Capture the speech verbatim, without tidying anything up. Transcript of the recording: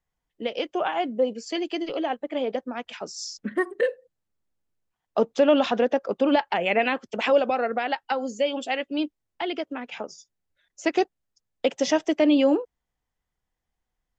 لقيته قاعد بيبص لي كده يقول لي على فكره هي جت معاكي حظ. قلت له لحضرتك، قلت له لا، يعني انا كنت بحاول ابرر بقى لا وازاي ومش عارف مين. قال لي جت معاكي حظ. سكت. اكتشفت تاني يوم